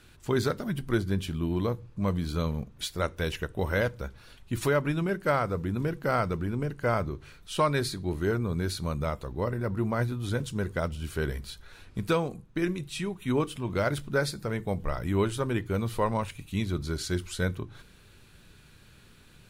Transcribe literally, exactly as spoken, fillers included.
Foi exatamente o presidente Lula, com uma visão estratégica correta, que foi abrindo mercado, abrindo mercado, abrindo mercado. Só nesse governo, nesse mandato agora, ele abriu mais de duzentos mercados diferentes. Então, permitiu que outros lugares pudessem também comprar. E hoje os americanos formam, acho que quinze ou dezesseis por cento